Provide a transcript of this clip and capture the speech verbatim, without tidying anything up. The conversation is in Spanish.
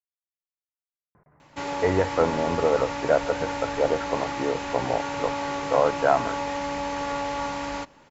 Ella fue miembro de los piratas espaciales conocidos como los Starjammers.